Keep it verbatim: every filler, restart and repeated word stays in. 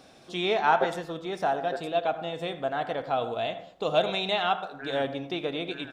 सोचिए, आप ऐसे सोचिए साल का छह लाख आपने ऐसे बना के रखा हुआ है, तो हर महीने आप गिनती करिए कि